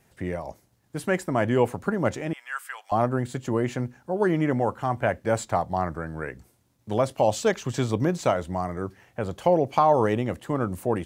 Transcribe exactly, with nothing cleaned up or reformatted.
P L. This makes them ideal for pretty much any near-field monitoring situation or where you need a more compact desktop monitoring rig. The Les Paul six, which is a mid-size monitor, has a total power rating of two hundred forty